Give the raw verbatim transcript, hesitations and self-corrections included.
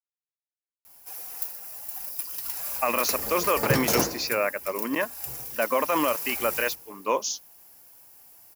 Els receptors del Premi Justícia de Catalunya, d'acord amb l'article tres punt dos,